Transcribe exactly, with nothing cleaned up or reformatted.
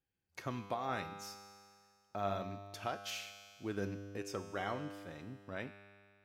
combines um, touch with an, it's a round thing, right?